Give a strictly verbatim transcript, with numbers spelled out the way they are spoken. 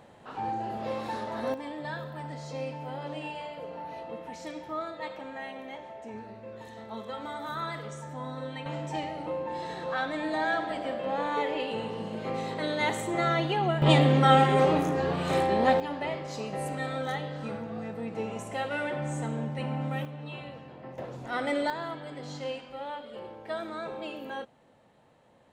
I'm in love with the shape of you. We push and pull like a magnet do. Although my heart is falling too, I'm in love with your body. And last night you were in my room, like your bedsheets smell like you. Every day discovering something brand new. I'm in love with the shape of you. Come on, be my